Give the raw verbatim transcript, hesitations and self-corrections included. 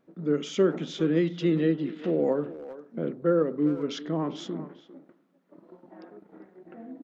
the circuits in eighteen eighty-four at Baraboo, Wisconsin.